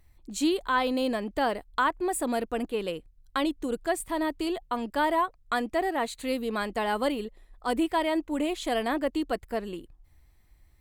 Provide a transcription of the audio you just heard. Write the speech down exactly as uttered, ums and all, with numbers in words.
जीआयने नंतर आत्मसमर्पण केले आणि तुर्कस्थानातील अंकारा आंतरराष्ट्रीय विमानतळावरील अधिकाऱ्यांपुढे शरणागती पत्करली.